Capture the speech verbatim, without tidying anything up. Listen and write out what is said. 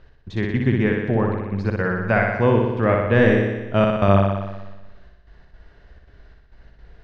Too. You could get four games that are that close throughout the day. Uh, uh,